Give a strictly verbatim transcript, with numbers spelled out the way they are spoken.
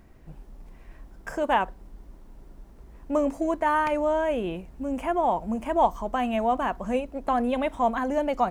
คือแบบมึงพูดได้เว้ยมึงแค่บอกมึงแค่บอกเขาไปไงว่าแบบเฮ้ยตอนนี้ยังไม่พร้อมอ่ะเลื่อนไปก่อน